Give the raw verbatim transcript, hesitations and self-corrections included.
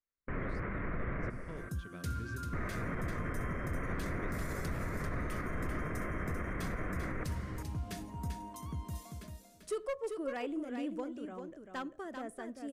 Polish about visiting ಚುಕ್ಕುಪುಕ್ಕು ರೈಲಿನಲ್ಲಿ ಒಂದು round ತಂಪಾದ ಸಂಜೆ